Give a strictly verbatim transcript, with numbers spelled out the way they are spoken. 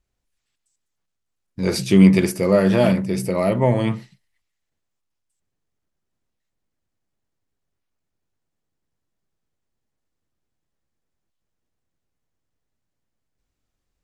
Já assistiu Interestelar já? Interestelar é bom, hein?